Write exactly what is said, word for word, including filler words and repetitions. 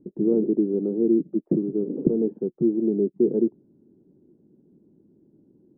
tutibanziriza Noheli ducuruza toni eshatu z'imineke ariko